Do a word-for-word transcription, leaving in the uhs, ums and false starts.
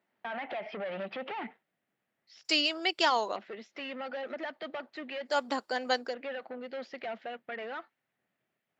बताना कैसी बनेगी, ठीक है। स्टीम में क्या होगा फिर? स्टीम अगर मतलब तो पक चुकी है तो अब ढक्कन बंद करके रखूंगी तो उससे क्या फर्क पड़ेगा?